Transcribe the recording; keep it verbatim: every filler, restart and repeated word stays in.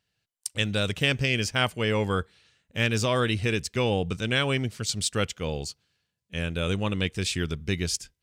And uh, the campaign is halfway over and has already hit its goal, but they're now aiming for some stretch goals. And uh, they want to make this year the biggest